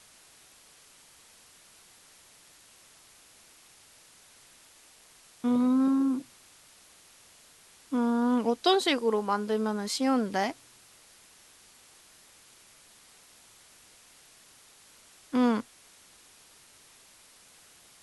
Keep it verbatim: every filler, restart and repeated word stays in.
음, 음, 어떤 식으로 만들면은 쉬운데? 응.